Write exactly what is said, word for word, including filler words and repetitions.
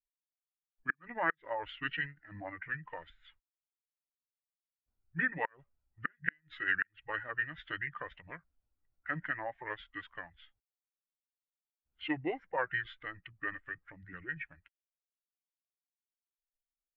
We minimize our switching and monitoring costs. Meanwhile, they gain savings by having a steady customer and can offer us discounts. So both parties stand to benefit from the arrangement.